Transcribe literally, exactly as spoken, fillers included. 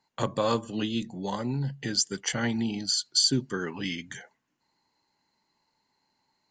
Above League One is the Chinese Super League.